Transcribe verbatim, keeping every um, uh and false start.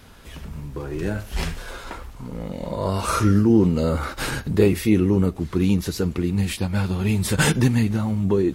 Băiatul, ah, lună, de-ai fi lună cu prință să împlinești a mea dorință, de mi-ai da un băiețel